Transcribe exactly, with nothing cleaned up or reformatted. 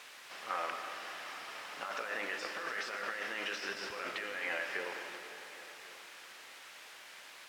Um, not that I think it's a perfect setup or anything, just this is what I'm doing, and I feel